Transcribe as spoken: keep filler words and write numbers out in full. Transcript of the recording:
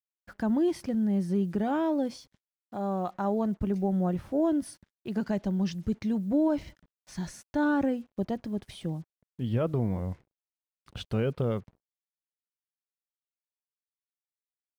легкомысленная, заигралась, а он по-любому Альфонс, и какая-то может быть любовь со старой, вот это вот все. Я думаю, что это